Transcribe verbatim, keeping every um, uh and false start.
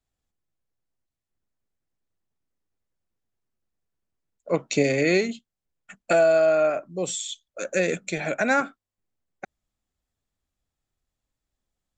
اوكي. آه بص. آه اوكي حلو. انا